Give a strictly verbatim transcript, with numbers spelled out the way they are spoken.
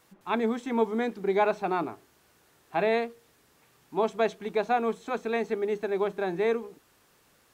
Ami husi movimento Brigada Sanana. Hare, mostra a explicação no seu excelência ministro do Negócio Estrangeiro,